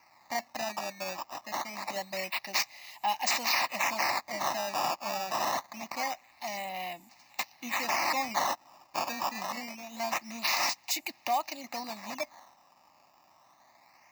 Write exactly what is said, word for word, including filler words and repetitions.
até para pessoas diabéticas, essas, essas, essas como que é, é, infecções estão surgindo nos TikTok, então, na vida.